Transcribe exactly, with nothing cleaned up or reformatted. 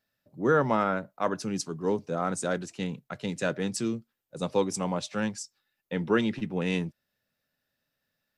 Where are my opportunities for growth that honestly I just can't, I can't tap into as I'm focusing on my strengths and bringing people in.